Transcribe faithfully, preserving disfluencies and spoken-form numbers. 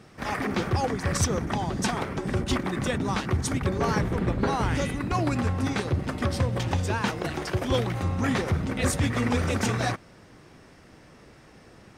Often will always I serve on time, keeping the deadline, speaking live from the mind. Cause we're knowing the deal, controlling the dialect, flowing for real, and speaking with intellect.